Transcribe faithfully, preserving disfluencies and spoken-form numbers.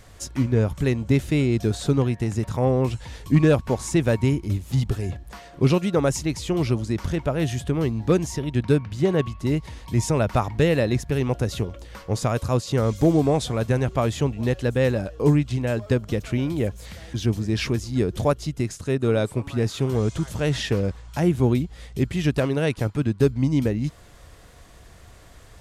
Une heure pleine d'effets et de sonorités étranges, une heure pour s'évader et vibrer. Aujourd'hui dans ma sélection, je vous ai préparé justement une bonne série de dubs bien habités, laissant la part belle à l'expérimentation. On s'arrêtera aussi un bon moment sur la dernière parution du net label Original Dub Gathering. Je vous ai choisi trois titres extraits de la compilation toute fraîche Ivory, et puis je terminerai avec un peu de dub minimaliste.